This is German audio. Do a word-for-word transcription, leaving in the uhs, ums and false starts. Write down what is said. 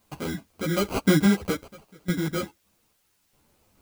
Im letzten Buch der klassischen Lieder